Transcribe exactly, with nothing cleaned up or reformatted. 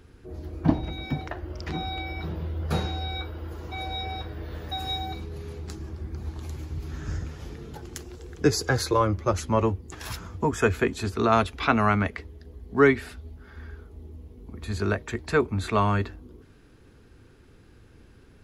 This S-Line Plus model also features the large panoramic roof, which is electric tilt and slide,